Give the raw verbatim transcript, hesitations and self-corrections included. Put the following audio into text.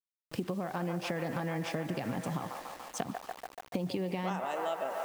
people who are uninsured and underinsured to get mental health. So thank you again. Wow, I love it.